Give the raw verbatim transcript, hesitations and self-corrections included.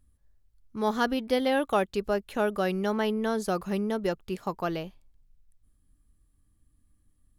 মহাবিদ্যালয়ৰ কৰ্তৃপক্ষৰ গণ্যমান্য জঘন্য ব্যক্তিসকলে